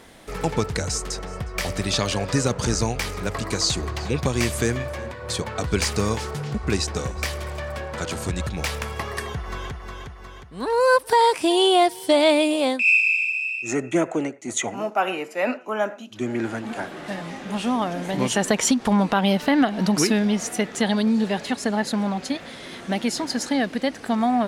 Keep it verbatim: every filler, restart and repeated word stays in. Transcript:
en podcast, en téléchargeant dès à présent l'application Mon Paris F M sur Apple Store ou Play Store. Radiophoniquement. Mon Paris F M. Vous êtes bien connectés sur Mon Paris F M Olympique deux mille vingt-quatre. Euh, bonjour, euh, Vanessa Saxic pour Mon Paris F M. Donc oui. ce, cette cérémonie d'ouverture s'adresse au monde entier. Ma question, ce serait euh, peut-être comment